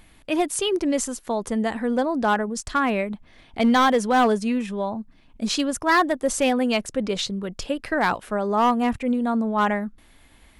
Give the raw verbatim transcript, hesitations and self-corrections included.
It had seemed to Missus Fulton that her little daughter was tired, and not as well as usual, and she was glad that the sailing expedition would take her out for a long afternoon on the water.